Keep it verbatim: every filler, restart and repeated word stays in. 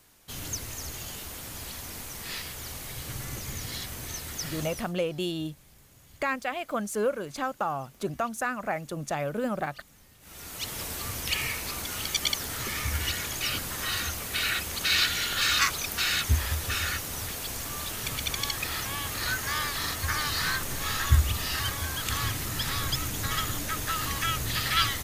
อยู่ในทำเลดีการจะให้คนซื้อหรือเช่าต่อจึงต้องสร้างแรงจูงใจเรื่องราคา